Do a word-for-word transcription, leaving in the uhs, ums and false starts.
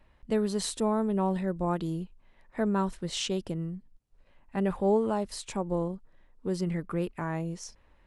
There was a storm in all her body, her mouth was shaken, and a whole life's trouble was in her great eyes.